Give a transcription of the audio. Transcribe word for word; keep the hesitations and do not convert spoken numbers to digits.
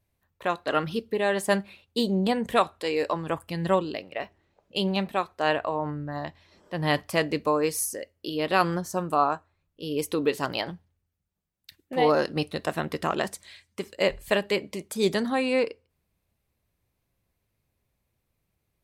pratar om hippierörelsen. Ingen pratar ju om rock'n'roll längre. Ingen pratar om den här Teddy Boys-eran som var i Storbritannien på Nej. mitten av femtiotalet. Det, för att det, det, tiden har ju